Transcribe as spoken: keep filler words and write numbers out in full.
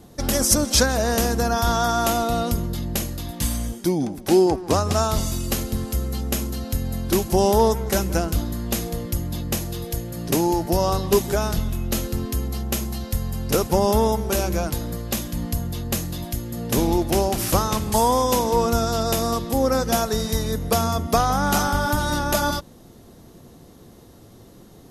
Che succederà? Tu puoi parlare, tu puoi cantare, tu puoi alluccare, tu puoi imbriagare, tu puoi fare amore pure calibaba.